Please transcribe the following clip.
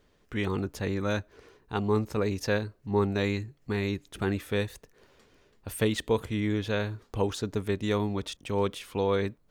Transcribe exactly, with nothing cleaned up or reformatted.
Breonna Taylor. A month later, Monday, May twenty-fifth, a Facebook user posted the video in which George Floyd